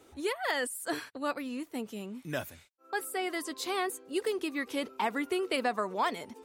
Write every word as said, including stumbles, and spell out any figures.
Yes! What were you thinking? Nothing. Let's say there's a chance you can give your kid everything they've ever wanted.